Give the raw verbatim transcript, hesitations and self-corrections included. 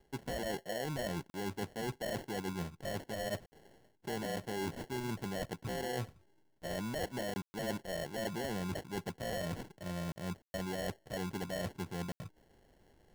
He sat out all night, was the first off-road again, passed off, then off a screen to knock a pedal, and met Rob, Rob, uh, Rob Williams with the pass, uh, and, and lost heading to the basket for a bit.